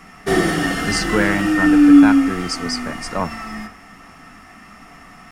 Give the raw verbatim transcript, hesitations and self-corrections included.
The square in front of the factories was fenced off.